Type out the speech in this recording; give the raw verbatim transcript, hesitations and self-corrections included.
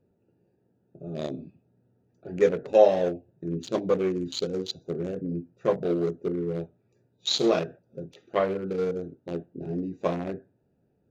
Um, I get a call and somebody says if they're having trouble with their uh, sled, that's prior to like ninety-five,